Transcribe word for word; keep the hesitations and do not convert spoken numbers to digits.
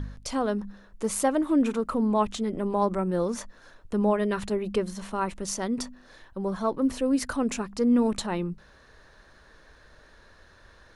Tell him the seven hundred will come marching into Marlborough Mills the morning after he gives the five percent, and will help him through his contract in no time.